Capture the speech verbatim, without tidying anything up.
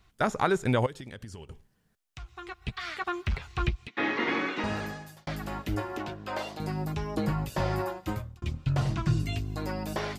Das alles in der heutigen Episode.